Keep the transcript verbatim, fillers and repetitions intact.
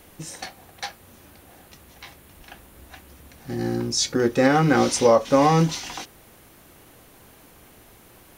and screw it down. Now it's locked on.